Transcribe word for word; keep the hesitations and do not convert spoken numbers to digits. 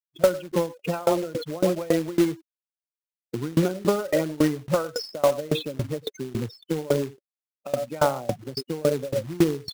liturgical calendar. It's one way we remember and rehearse salvation history, the story of God, the story that He is